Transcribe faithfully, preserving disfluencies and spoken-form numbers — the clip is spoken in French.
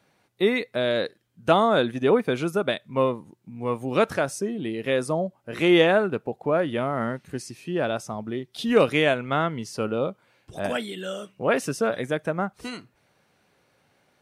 Et euh, dans la vidéo, il fait juste dire, ben, moi, moi, vous retracer les raisons réelles de pourquoi il y a un crucifix à l'Assemblée. Qui a réellement mis ça là? Pourquoi euh, il est là? Oui, c'est ça, exactement. Hmm.